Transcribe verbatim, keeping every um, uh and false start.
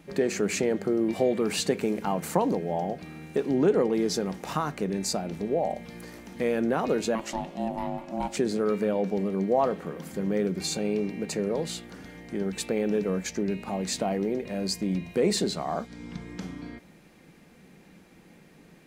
dish or shampoo holder sticking out from the wall. It literally is in a pocket inside of the wall. And now there's actually niches that are available that are waterproof. They're made of the same materials, either expanded or extruded polystyrene, as the bases are.